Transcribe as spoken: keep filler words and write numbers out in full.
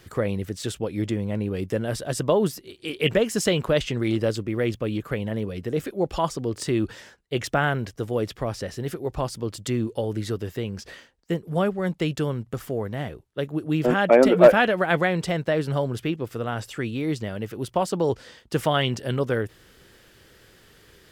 Ukraine, if it's just what you're doing anyway, then I, I suppose it, it begs the same question really that would be raised by Ukraine anyway, that if it were possible to expand the voids process and if it were possible to do all these other things, then why weren't they done before now? Like we, we've had t- we've had around ten thousand homeless people for the last three years now, and if it was possible to find another